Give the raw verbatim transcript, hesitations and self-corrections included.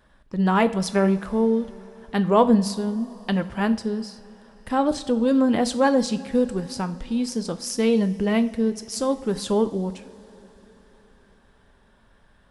The night was very cold, and Robinson, an apprentice, covered the women as well as he could with some pieces of sail and blankets soaked with salt water.